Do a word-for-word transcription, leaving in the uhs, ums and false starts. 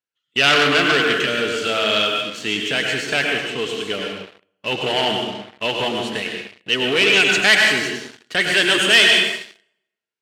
Yeah, I remember it because, uh, let's see, Texas Tech was supposed to go. Oklahoma, Oklahoma State. They were waiting on Texas. Texas said, no thanks.